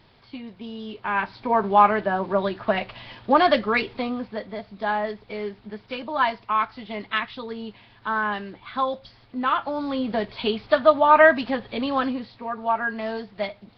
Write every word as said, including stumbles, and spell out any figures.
to the uh, stored water, though, really quick. One of the great things that this does is the stabilized oxygen actually um, helps not only the taste of the water, because anyone who's stored water knows that